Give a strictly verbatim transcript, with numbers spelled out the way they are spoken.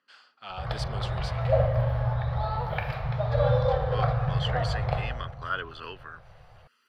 Uh, this most recent. Well, most recent game, I'm glad it was over.